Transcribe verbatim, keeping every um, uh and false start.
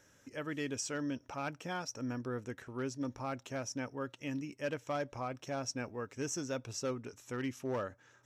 Everyday Discernment Podcast, a member of the Charisma Podcast Network and the Edify Podcast Network. This is episode thirty-four.